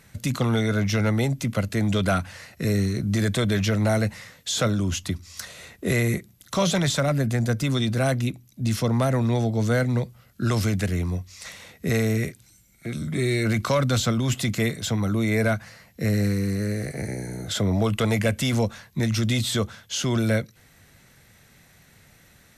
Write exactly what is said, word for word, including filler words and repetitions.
articolano i ragionamenti partendo da eh, direttore del giornale Sallusti. Eh, cosa ne sarà del tentativo di Draghi di formare un nuovo governo? Lo vedremo. Eh, eh, ricorda Sallusti che insomma lui era eh, insomma molto negativo nel giudizio sul